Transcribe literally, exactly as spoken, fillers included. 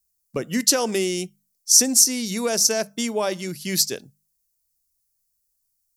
But you tell me, Cincy, U S F, B Y U, Houston.